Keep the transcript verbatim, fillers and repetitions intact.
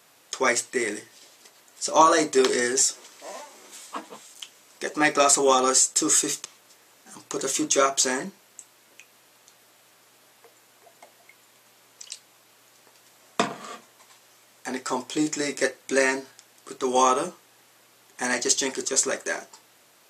twice daily. So all I do is get my glass of water, it's two fifty, and put a few drops in. And it completely get blend with the water, and I just drink it just like that.